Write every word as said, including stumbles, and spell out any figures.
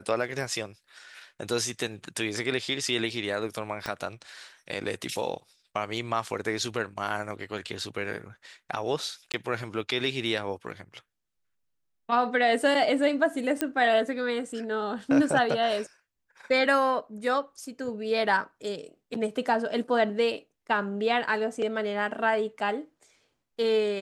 toda la creación. Entonces, si ten- tuviese que elegir, sí elegiría a Doctor Manhattan. Él es tipo, para mí, más fuerte que Superman o que cualquier superhéroe. ¿A vos? ¿Qué, por ejemplo, qué elegirías vos, por ejemplo? Wow, pero eso, eso es imposible superar, eso que me decís, no, no sabía eso. Pero yo, si tuviera, eh, en este caso, el poder de cambiar algo así de manera radical,